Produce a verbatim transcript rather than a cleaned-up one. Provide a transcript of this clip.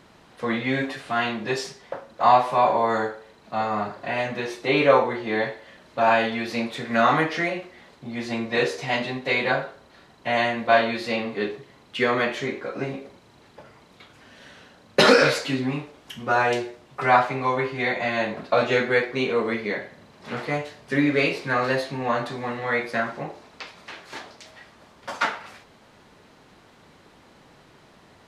for you to find this alpha or uh, and this theta over here by using trigonometry, using this tangent theta, and by using it geometrically, excuse me, by graphing over here and algebraically over here. Okay, three ways. Now let's move on to one more example.